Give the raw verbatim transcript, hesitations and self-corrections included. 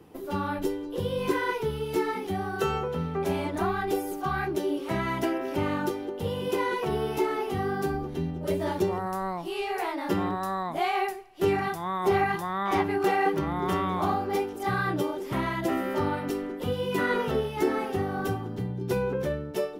Farm, E I E I O. And on his farm he had a cow, E I E I O. With a here and a there, here a, there a, everywhere a. Old MacDonald had a farm, E I E I O.